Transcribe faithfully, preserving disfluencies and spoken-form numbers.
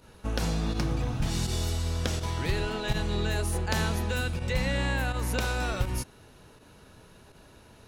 Relentless as the desert.